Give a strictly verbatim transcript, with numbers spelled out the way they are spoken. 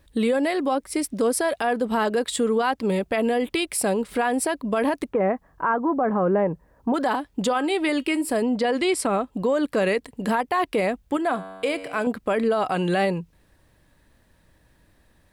Lionel बौक्सिस दोसर अर्धभागक शुरुआतमे पेनल्टीक सङ्ग फ्रांसक बढ़तकेँ आगू बढ़ौलनि, मुदा जॉनी विल्किंसन जल्दीसँ गोल करैत घाटाकेँ पुनः एक अङ्क पर लऽ अनलनि।